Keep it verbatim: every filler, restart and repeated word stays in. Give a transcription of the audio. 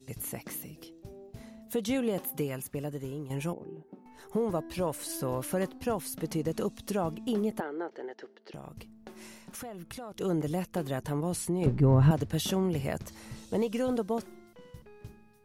väldigt sexig. För Juliets del spelade det ingen roll. Hon var proffs och för ett proffs betydde ett uppdrag inget annat än ett uppdrag. Självklart underlättade det att han var snygg och hade personlighet, men i grund och botten